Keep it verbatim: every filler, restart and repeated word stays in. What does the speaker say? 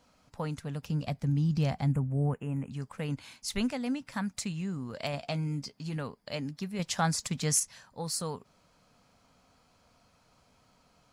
point, we're looking at the media and the war in Ukraine. Zwinka, let me come to you uh, and, you know, and give you a chance to just also